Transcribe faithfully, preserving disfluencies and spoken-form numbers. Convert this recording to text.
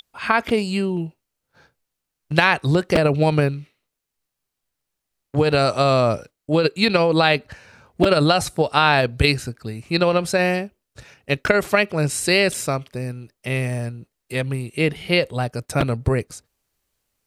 how can you not look at a woman with a, uh, with, you know, like with a lustful eye, basically? You know what I'm saying? And Kirk Franklin said something, and I mean, it hit like a ton of bricks.